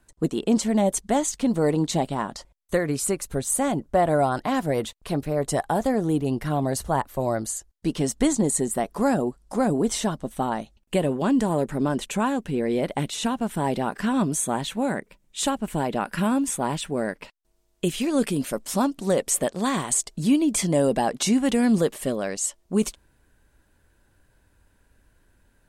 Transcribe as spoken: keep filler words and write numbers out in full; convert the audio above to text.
with the Internet's best converting checkout. thirty-six percent better on average compared to other leading commerce platforms. Because businesses that grow, grow with Shopify. Get a one dollar per month trial period at shopify.com slash work. Shopify.com slash work. If you're looking for plump lips that last, you need to know about Juvederm lip fillers. With